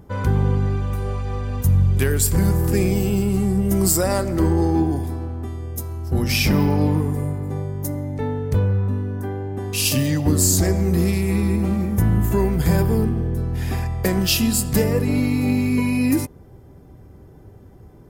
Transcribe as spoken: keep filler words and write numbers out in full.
There's few things I know for sure. She was sent here from heaven, and she's daddy's.